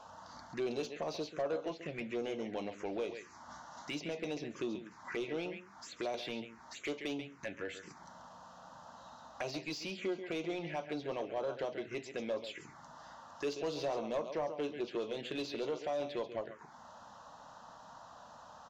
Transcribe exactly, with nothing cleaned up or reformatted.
During this process, particles can be generated in one of four ways. These mechanisms include cratering, splashing, stripping, and bursting. As you can see here, cratering happens when a water droplet hits the melt stream. This forces out a melt droplet which will eventually solidify into a particle.